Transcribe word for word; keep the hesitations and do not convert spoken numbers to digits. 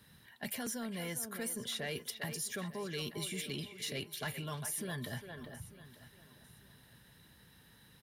A calzone is crescent-shaped, and a stromboli is usually shaped like a long cylinder.